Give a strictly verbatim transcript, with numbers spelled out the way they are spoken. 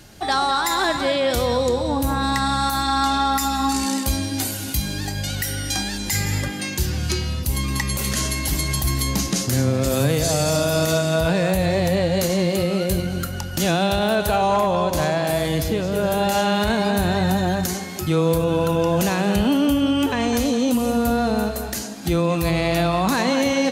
Đó rượu hào người ơi nhớ câu thề xưa dù nắng hay mưa dù nghèo hay